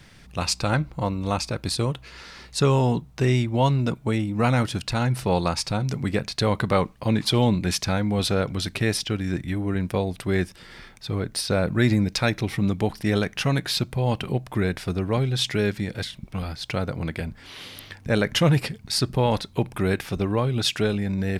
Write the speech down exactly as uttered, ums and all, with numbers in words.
last time on the last episode. So the one that we ran out of time for last time that we get to talk about on its own this time was a, was a case study that you were involved with. So it's uh, reading the title from the book, The Electronic Support Upgrade for the Royal Australian... Uh, well, let's try that one again. The Electronic Support Upgrade for the Royal Australian Navy